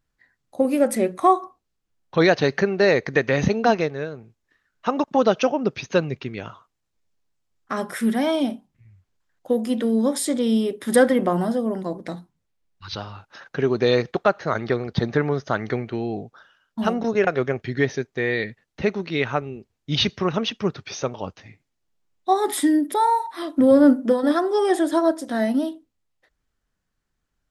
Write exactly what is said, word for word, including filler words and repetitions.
거기가 제일 커? 거기가 제일 큰데, 근데 내 생각에는 한국보다 조금 더 비싼 느낌이야. 아, 그래? 거기도 확실히 부자들이 많아서 그런가 보다. 맞아. 그리고 내 똑같은 안경, 젠틀몬스터 안경도 어. 한국이랑 여기랑 비교했을 때 태국이 한 이십 프로, 삼십 프로 더 비싼 것 같아. 아, 진짜? 너는, 너는 한국에서 사갔지, 다행히?